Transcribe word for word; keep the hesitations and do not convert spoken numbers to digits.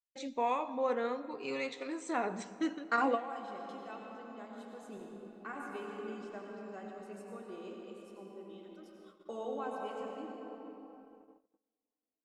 Leite em pó, morango e o leite condensado. A loja te dá a oportunidade, tipo assim, às vezes ele te dá a oportunidade de você escolher esses complementos, ou às vezes